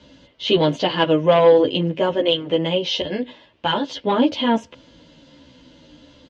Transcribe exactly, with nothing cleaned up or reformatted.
She wants to have a role in governing the nation, but White House